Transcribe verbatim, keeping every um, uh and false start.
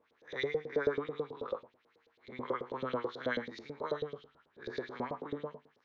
Seguidamente de la evolución cultural. Cinco masculinos en los años veinticinco años, el sexo masculino